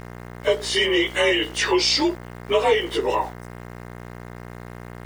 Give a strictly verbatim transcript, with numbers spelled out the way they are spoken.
ad tini ay tettḥussu neɣ ay n tebɣa.